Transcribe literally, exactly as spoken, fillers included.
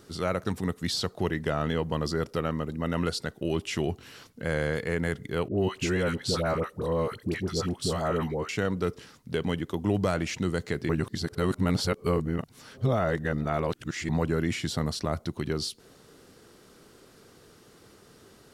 Az árak nem fognak visszakorrigálni abban az értelemben, hogy már nem lesznek olcsó energia, olcsó élelmiszerárak a kétezer-huszonháromban sem, de, de mondjuk a globális növekedés vagyok ezek levők, mert lágennál a magyar is, hiszen azt láttuk, hogy az